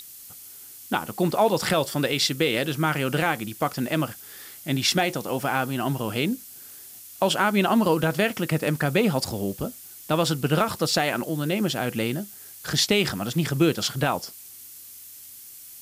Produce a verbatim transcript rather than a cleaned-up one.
Nou, er komt al dat geld van de E C B. Hè? Dus Mario Draghi die pakt een emmer en die smijt dat over A B N AMRO heen. Als A B N AMRO daadwerkelijk het M K B had geholpen, dan was het bedrag dat zij aan ondernemers uitlenen gestegen. Maar dat is niet gebeurd, dat is gedaald.